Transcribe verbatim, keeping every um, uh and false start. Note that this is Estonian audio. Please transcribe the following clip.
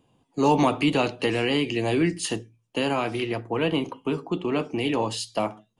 Loomapidajatel reeglina üldse teravilja pole ning põhku tuleb neil osta.